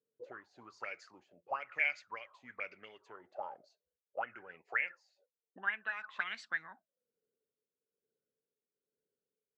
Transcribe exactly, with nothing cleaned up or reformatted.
Military Suicide Solution podcast brought to you by the Military Times. I'm Dwayne France. And I'm Doc Shauna Springer.